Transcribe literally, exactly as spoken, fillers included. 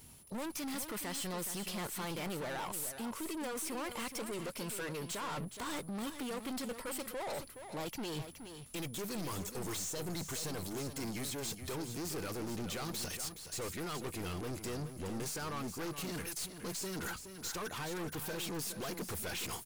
LinkedIn has professionals you can't find anywhere else, including those who aren't actively looking for a new job, but might be open to the perfect role, like me. In a given month, over seventy percent of LinkedIn users don't visit other leading job sites. So if you're not looking on LinkedIn, you'll miss out on great candidates, like Sandra. Start hiring professionals like a professional.